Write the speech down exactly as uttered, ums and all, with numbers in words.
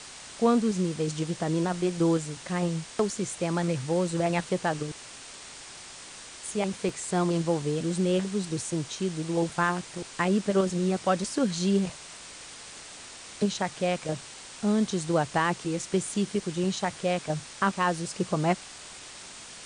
Quando os níveis de vitamina B doze caem, o sistema nervoso é afetado. Se a infecção envolver os nervos do sentido do olfato, a hiperosmia pode surgir. Enxaqueca. Antes do ataque específico de enxaqueca, há casos que começam